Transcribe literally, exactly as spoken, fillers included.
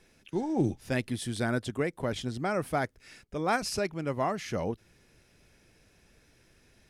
Ooh. Thank you, Susanna. It's a great question. As a matter of fact, the last segment of our show